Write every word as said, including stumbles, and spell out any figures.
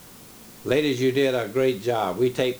Ladies, you did a great job. We take